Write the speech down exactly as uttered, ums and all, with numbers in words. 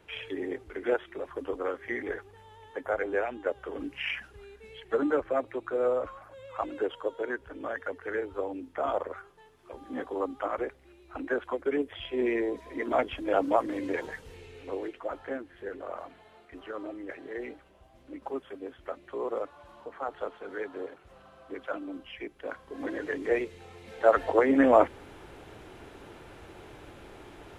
și privesc la fotografiile pe care le am de atunci și pe lângă faptul că am descoperit în Maica Tereza un dar, o binecuvântare, am descoperit și imaginea mamei mele. Mă uit cu atenție la fizionomia ei, micuță de statură, cu fața se vede deja muncită, cu mâinile ei, dar cu inima